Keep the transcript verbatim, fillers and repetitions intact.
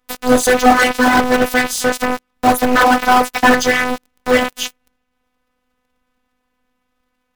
The central anchor of the defense system was the Malakoff Doctrine, which